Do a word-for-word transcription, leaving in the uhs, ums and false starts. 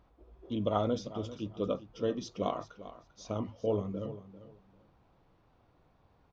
Il brano è stato scritto da Travis Clark, Sam Hollander.